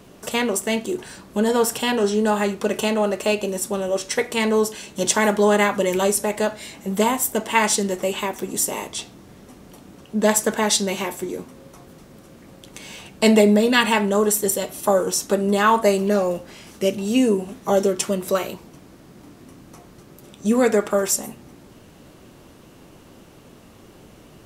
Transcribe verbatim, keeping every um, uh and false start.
Candles, thank you. One of those candles, you know how you put a candle on the cake and it's one of those trick candles, you're trying to blow it out but it lights back up. And that's the passion that they have for you, Sag. That's the passion they have for you. And they may not have noticed this at first, but now they know that you are their twin flame. You are their person.